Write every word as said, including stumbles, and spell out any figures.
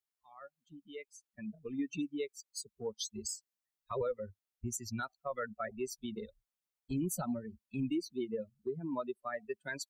R G D X and W G D X supports this. However, this is not covered by this video. In summary, in this video, we have modified the transport